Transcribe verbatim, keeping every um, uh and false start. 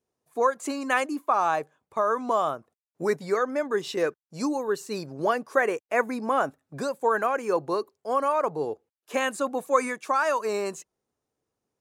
fourteen ninety-five per month. With your membership, you will receive one credit every month, good for an audiobook on Audible. Cancel before your trial ends